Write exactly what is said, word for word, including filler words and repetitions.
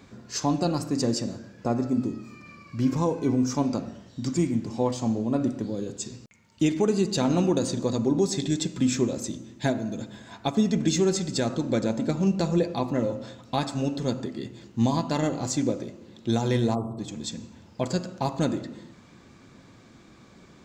সন্তান আসতে চাইছে না তাদের কিন্তু বিবাহ এবং সন্তান দুটোই কিন্তু হওয়ার সম্ভাবনা দেখতে পাওয়া যাচ্ছে। এরপরে যে চার নম্বর রাশির কথা বলবো সেটি হচ্ছে বৃষ রাশি। হ্যাঁ বন্ধুরা, আপনি যদি বৃষ রাশির জাতক বা জাতিকা হন তাহলে আপনারাও আজ মধ্যরাত থেকে মা তারার আশীর্বাদে লালে লাল হতে চলেছেন। অর্থাৎ আপনাদের